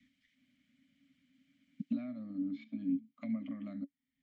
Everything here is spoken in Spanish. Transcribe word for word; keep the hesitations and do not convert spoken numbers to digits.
Claro, sí, como el Roland